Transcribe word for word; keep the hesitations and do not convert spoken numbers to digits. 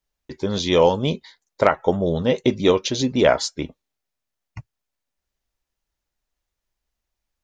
Le tensioni tra comune e diocesi di Asti.